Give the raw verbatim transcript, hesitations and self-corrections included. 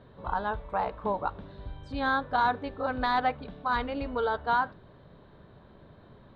वाला ट्रैक होगा। जी हाँ, कार्तिक और नायरा की फाइनली मुलाकात